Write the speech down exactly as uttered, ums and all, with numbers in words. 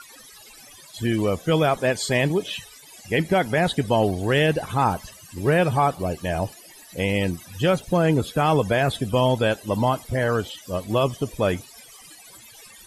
to uh, fill out that sandwich. Gamecock basketball red hot, red hot right now, and just playing a style of basketball that Lamont Paris uh, loves to play.